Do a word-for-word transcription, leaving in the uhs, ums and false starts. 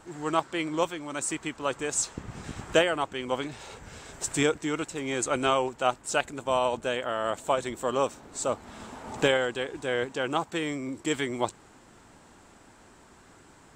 we're not being loving when I see people like this. They are not being loving. The, the other thing is, I know that second of all, they are fighting for love. So they're they're they're, they're not being giving what